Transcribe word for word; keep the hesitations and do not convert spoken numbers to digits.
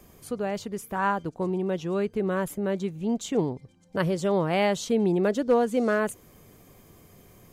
Sudoeste do estado, com mínima de oito e máxima de vinte e um. Na região oeste, mínima de doze e máxima